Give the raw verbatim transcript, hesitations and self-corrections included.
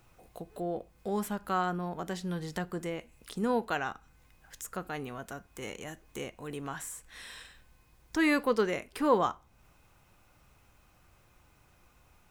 ここ大阪の私の自宅で昨日からふつかかんにわたってやっております。ということで今日は